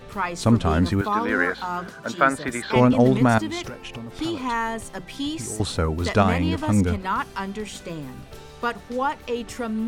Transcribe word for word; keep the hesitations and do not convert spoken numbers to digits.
Sometimes he was delirious and fancied he saw an old man stretched on a pallet. He has a peace he also was dying of hunger. Cannot understand. But what a tremendous